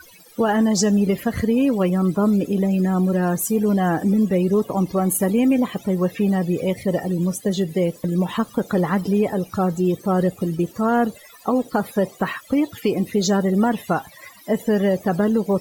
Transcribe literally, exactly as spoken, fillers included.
وأنا جميلة فخري، وينضم إلينا مراسلنا من بيروت أنطوان سلامة لحتى يوفينا بآخر المستجدات. المحقق العدلي القاضي طارق البطار أوقف التحقيق في انفجار المرفأ إثر تبلغ